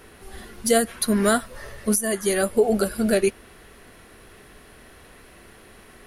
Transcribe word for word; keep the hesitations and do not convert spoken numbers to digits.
byatuma uzageraho ugahagarika.